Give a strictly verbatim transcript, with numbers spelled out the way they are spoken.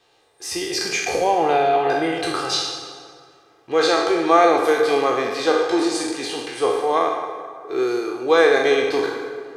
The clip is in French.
C'est, est-ce que tu crois en la, en la méritocratie? Moi j'ai un peu de mal en fait, on m'avait déjà posé cette question plusieurs fois. Euh, ouais, la méritocratie.